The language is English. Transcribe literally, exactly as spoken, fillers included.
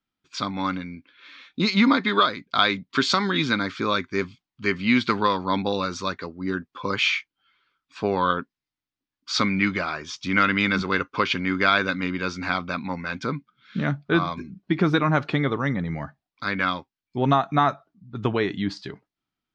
someone, and you, you might be right. I, for some reason, I feel like they've, they've used the Royal Rumble as like a weird push for some new guys. Do you know what I mean? As a way to push a new guy that maybe doesn't have that momentum. Yeah. It, um, because they don't have King of the Ring anymore. I know. Well, not, not the way it used to.